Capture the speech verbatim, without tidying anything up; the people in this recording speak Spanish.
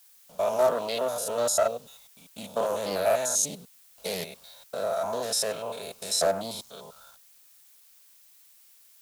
Ahora basado y por general así, eh, vamos a hacerlo, eh, esa misma.